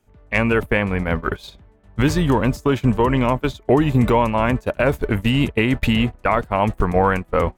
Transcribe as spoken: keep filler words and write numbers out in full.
and their family members. Visit your installation voting office, or you can go online to f v a p dot com for more info.